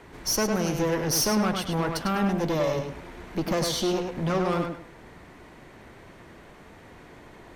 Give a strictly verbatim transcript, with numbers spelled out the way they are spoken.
Suddenly there is so much more time in the day because she no longer